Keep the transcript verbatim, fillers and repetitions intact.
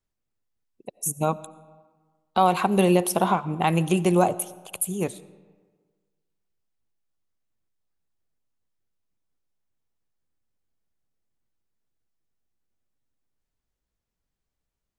بالظبط. اه الحمد لله بصراحة عن عن الجيل دلوقتي كتير.